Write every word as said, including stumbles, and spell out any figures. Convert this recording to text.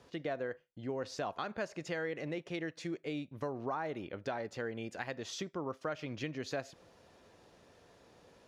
together yourself. I'm Pescatarian, and they cater to a variety of dietary needs. I had this super refreshing ginger sesame